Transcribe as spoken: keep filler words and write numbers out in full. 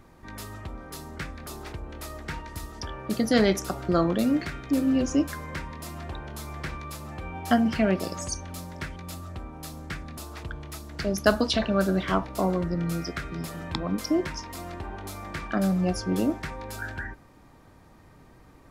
You can see that it's uploading your music. And here it is. Just double checking whether we have all of the music we wanted. And yes, we do.